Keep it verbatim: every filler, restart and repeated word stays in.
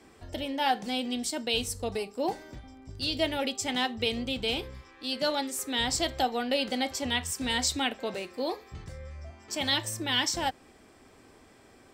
ಹತ್ತರಿಂದ ಹದಿನೈದು ನಿಮಿಷ ಬೇಯಿಸ್ಕೋಬೇಕು. ಈಗ ನೋಡಿ ಚೆನ್ನಾಗಿ ಬೆಂದಿದೆ. ಈಗ ಒಂದು ಸ್ಮ್ಯಾಶರ್ ತಗೊಂಡು ಇದನ್ನು ಚೆನ್ನಾಗಿ ಸ್ಮ್ಯಾಶ್ ಮಾಡ್ಕೋಬೇಕು. ಚೆನ್ನಾಗಿ ಸ್ಮ್ಯಾಶ್